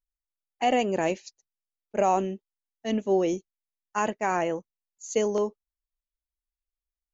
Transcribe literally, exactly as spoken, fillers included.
Er enghraifft, bron, yn fwy, ar gael, sylw.